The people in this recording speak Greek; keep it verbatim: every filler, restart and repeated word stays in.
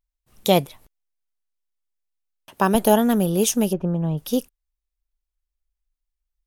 Κέντρα. Πάμε τώρα να μιλήσουμε για τη μινωική